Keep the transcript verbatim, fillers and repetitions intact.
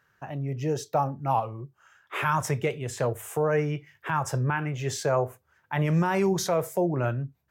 and you just don't know how to get yourself free, how to manage yourself. And you may also have fallen